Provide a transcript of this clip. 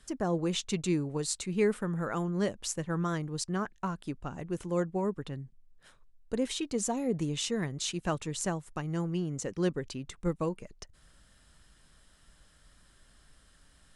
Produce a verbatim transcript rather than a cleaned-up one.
Isabel wished to do was to hear from her own lips that her mind was not occupied with Lord Warburton. But if she desired the assurance, she felt herself by no means at liberty to provoke it.